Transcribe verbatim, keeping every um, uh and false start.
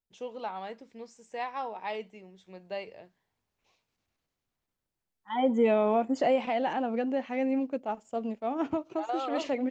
شغل عملته في نص ساعة وعادي ومش متضايقة. عادي، هو مفيش اي حاجه. لا انا بجد الحاجه دي ممكن تعصبني، فاهمه؟ خلاص، مش اه. مش